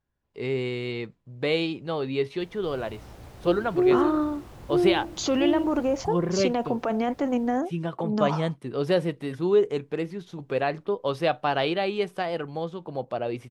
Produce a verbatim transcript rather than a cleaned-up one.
Eh, ve, no, dieciocho dólares. Solo una hamburguesa. Ah, O sea, ¿solo la hamburguesa? ¿Sin correcto. acompañante ni nada? Sin No. acompañantes. O sea, se te sube el precio súper alto. O sea, para ir ahí está hermoso como para visitar.